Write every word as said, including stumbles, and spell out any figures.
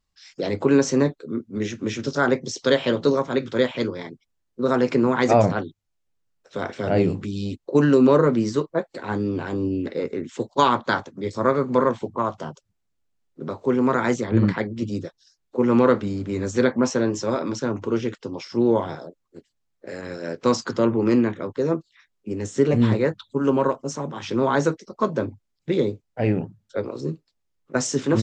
يعني كل الناس هناك م- مش مش بتضغط عليك بس بطريقه حلوه، بتضغط عليك بطريقه حلوه يعني، بتضغط عليك ان هو عايزك اه. تتعلم. ف- فبي ايوه. بي كل مره بيزقك عن عن الفقاعه بتاعتك، بيخرجك بره الفقاعه بتاعتك، يبقى كل مره عايز يعلمك امم. حاجه جديده. كل مره بي بينزلك مثلا، سواء مثلا بروجكت مشروع، آه، تاسك طالبه منك او كده، ينزل لك امم. حاجات كل مره اصعب عشان هو عايزك تتقدم. طبيعي. ايوه. فاهم قصدي؟ بس في